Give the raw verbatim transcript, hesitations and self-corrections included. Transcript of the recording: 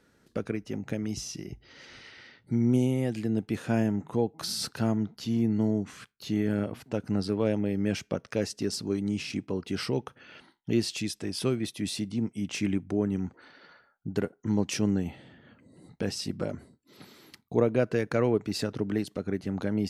покрытием комиссии. Медленно пихаем кокс камтину в, те, в так называемые межподкасте свой нищий полтишок и с чистой совестью сидим и чилибоним др... молчуны. Спасибо. Курагатая корова пятьдесят рублей с покрытием комиссии.